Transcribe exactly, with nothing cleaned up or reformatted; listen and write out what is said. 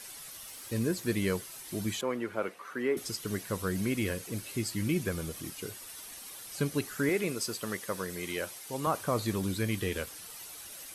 In this video, we'll be showing you how to create system recovery media in case you need them in the future. Simply creating the system recovery media will not cause you to lose any data.